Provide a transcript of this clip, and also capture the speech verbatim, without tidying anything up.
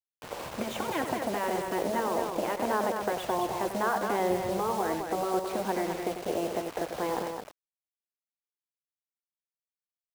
The short answer to that is that no, the economic threshold has not been lowered below two hundred fifty aphids per plant.